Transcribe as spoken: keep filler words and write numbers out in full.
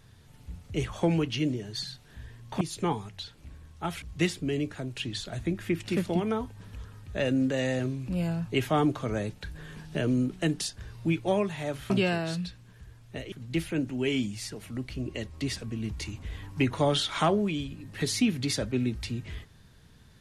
a homogeneous. It's not. After this many countries, I think fifty-four fifty now, and um, yeah. if I'm correct, um, and we all have yeah. uh, different ways of looking at disability, because how we perceive disability